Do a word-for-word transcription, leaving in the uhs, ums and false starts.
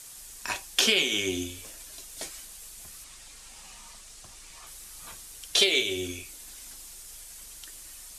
K, K,